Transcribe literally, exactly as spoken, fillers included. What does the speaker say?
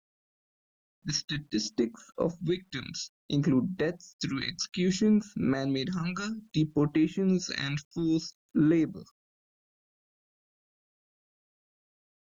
The statistics of victims include deaths through executions, man-made hunger, deportations, and forced labor.